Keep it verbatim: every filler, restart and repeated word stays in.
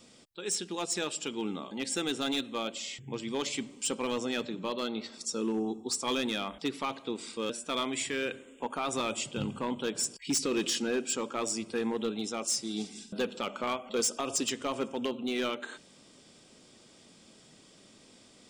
To jest sytuacja szczególna. Nie chcemy zaniedbać możliwości przeprowadzenia tych badań w celu ustalenia tych faktów. Staramy się pokazać ten kontekst historyczny przy okazji tej modernizacji deptaka. To jest arcyciekawe, podobnie jak